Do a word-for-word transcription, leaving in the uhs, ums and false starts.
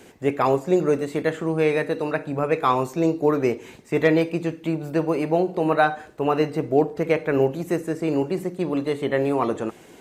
যে কাউন্সেলিং রয়েছে সেটা শুরু হয়ে গেছে, তোমরা কিভাবে কাউন্সেলিং করবে সেটা নিয়ে কিছু টিপস দেবো এবং তোমরা তোমাদের যে বোর্ড থেকে একটা নোটিশ এসেছে সেই নোটিশে কী বলেছে সেটা নিয়েও আলোচনা।